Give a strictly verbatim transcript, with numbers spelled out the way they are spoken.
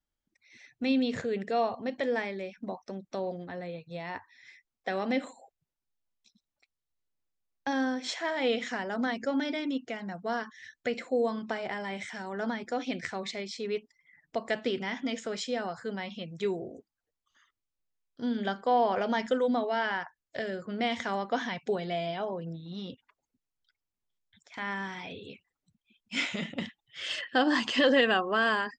ไม่มีคืนก็ไม่เป็นไรเลยบอกตรงๆอะไรอย่างเงี้ยแต่ว่าไม่ เออใช่ค่ะแล้วไมค์ก็ไม่ได้มีการแบบว่าไปทวงไปอะไรเขาแล้วไมค์ก็เห็นเขาใช้ชีวิตปกตินะในโซเชียลอ่ะคือไมค์เห็นอยู่อืมแล้วก็แล้วไมค์ก็รู้มาว่าเออคุณแม่เขาอะก็หายป่วยแล้วอย่างนี้ใช่แล้วไมค์ก็เลยแบบว่า